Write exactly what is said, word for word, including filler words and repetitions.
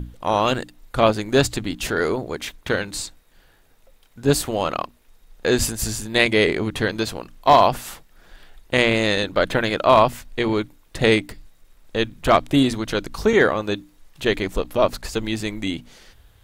on, causing this to be true, which turns this one off. Since this is negate, it would turn this one off, and by turning it off, it would take it drop these, which are the clear on the J K flip-flops, because I'm using the